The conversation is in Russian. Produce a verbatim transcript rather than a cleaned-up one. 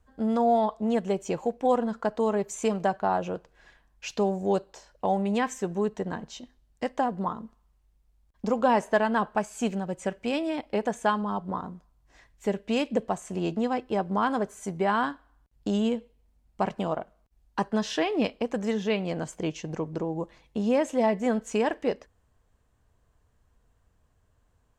но не для тех упорных, которые всем докажут, что вот, а у меня все будет иначе. Это обман. Другая сторона пассивного терпения – это самообман. Терпеть до последнего и обманывать себя и партнера. Отношения – это движение навстречу друг другу. И если один терпит,